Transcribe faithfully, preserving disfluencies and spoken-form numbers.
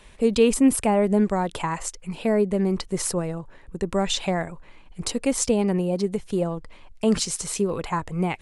So Jason scattered them broadcast and harried them into the soil with a brush harrow, and took his stand on the edge of the field, anxious to see what would happen next.